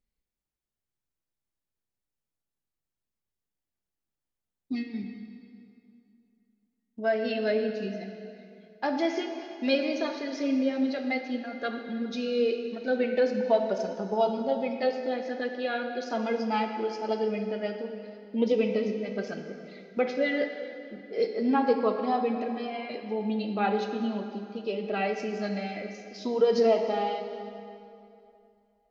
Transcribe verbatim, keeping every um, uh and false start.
हम्म। वही वही चीज है। अब जैसे मेरे हिसाब से, जैसे इंडिया में जब मैं थी ना, तब मुझे मतलब विंटर्स बहुत पसंद था, बहुत। मतलब विंटर्स तो ऐसा था कि यार तो समर्स ना है पूरे साल, अगर विंटर रहे तो मुझे विंटर्स इतने पसंद थे। बट फिर अ, ना देखो, अपने यहाँ विंटर में वो भी नहीं, बारिश भी नहीं होती, ठीक है, ड्राई सीजन है, सूरज रहता है।